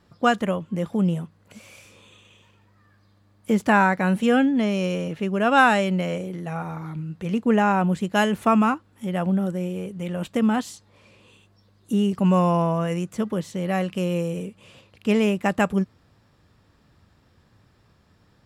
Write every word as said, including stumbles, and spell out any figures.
cuatro de junio. Esta canción eh, figuraba en eh, la película musical Fama, era uno de, de los temas, y como he dicho, pues era el que, que le catapultó